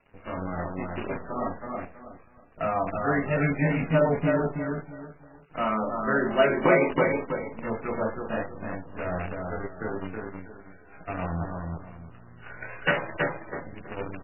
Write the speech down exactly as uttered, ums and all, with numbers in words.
Um, very heavy duty pedal here. Uh, very lightweight, weight, weight. You'll feel like that, and uh, very, very, very, um,